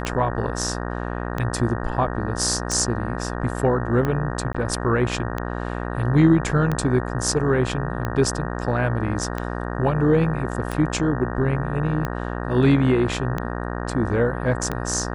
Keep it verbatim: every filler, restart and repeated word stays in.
metropolis and to the populous cities before driven to desperation, and we return to the consideration of distant calamities, wondering if the future would bring any alleviation to their excess.